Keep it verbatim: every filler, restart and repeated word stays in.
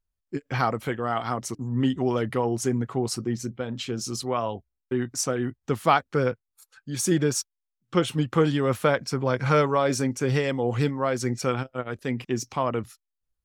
how to figure out how to meet all their goals in the course of these adventures as well. So the fact that you see this push me, pull you effect of like her rising to him or him rising to her, I think is part of